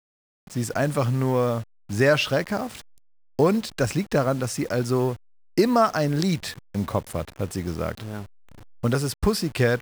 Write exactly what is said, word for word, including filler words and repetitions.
Sie ist einfach nur sehr schreckhaft. Und das liegt daran, dass sie also immer ein Lied im Kopf hat, hat sie gesagt. Ja. Und das ist Pussycat